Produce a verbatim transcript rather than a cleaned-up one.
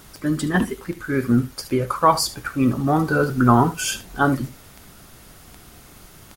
It has been genetically proven to be a cross between Mondeuse Blanche and